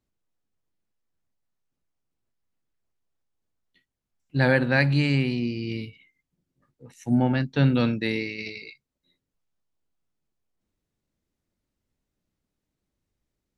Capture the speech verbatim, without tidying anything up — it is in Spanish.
La verdad que fue un momento en donde